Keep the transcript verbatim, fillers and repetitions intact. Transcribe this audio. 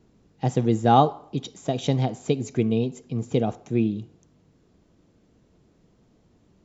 As a result, each section had six grenades instead of three.